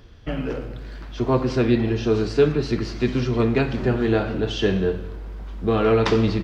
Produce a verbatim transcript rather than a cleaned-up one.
Je crois que ça vient d'une chose simple, c'est que c'était toujours un gars qui fermait la, la chaîne. Bon, alors là, comme ils